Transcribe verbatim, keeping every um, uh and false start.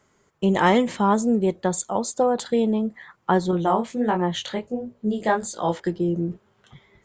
In allen Phasen wird das Ausdauertraining, also Laufen langer Strecken, nie ganz aufgegeben.